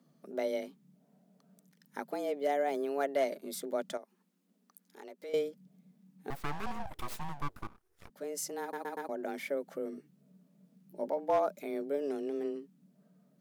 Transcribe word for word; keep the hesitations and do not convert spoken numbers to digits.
beye akwanya biara nyi wada nsuboto anepe afamani kutofunu bopo kwensina akodonhwe okrum obobo enwebre nonum